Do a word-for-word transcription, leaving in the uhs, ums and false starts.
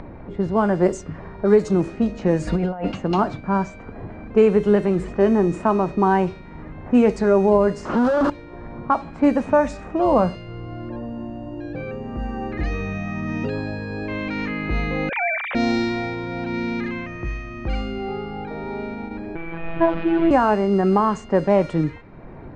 which was one of its original features we liked so much, past David Livingstone and some of my theatre awards, up to the first floor. Well, here we are in the master bedroom.